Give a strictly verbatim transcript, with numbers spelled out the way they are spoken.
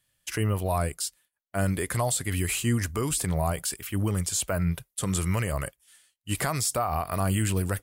stream of likes, and it can also give you a huge boost in likes if you're willing to spend tons of money on it. You can start, and I usually rec-